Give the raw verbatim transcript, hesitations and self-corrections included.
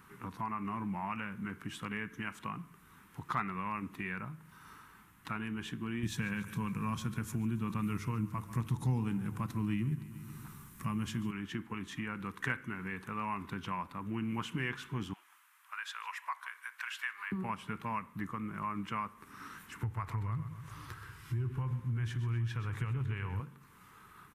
Nothana normale med pistolet mjaftan på Kanada orienterad. Tani me siguri se këto rastet e fundit do të ndryshojnë pak protokollin e patrullimit. Pra me siguri që policia do të ketë me vetë edhe armë të gjata, mujnë mos me ekspozu. Adhe se është pak e trishtim me i pa qytetarët dikon me armë gjatë që po patrullan. Mirë po me siguri që edhe kjo do të lejohet.